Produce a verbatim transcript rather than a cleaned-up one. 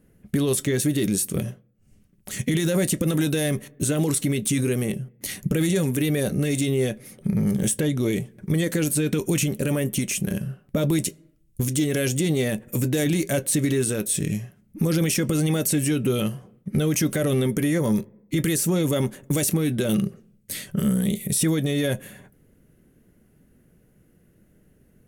Пилотское свидетельство. Или давайте понаблюдаем за амурскими тиграми. Проведем время наедине с тайгой. Мне кажется, это очень романтично. Побыть в день рождения вдали от цивилизации. Можем еще позаниматься дзюдо. Научу коронным приемам и присвою вам восьмой дан. Сегодня я